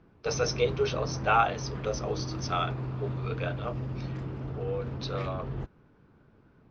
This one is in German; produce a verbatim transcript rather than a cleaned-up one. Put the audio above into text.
dass das Geld durchaus da ist, um das auszuzahlen pro Bürger. Ne? Und äh,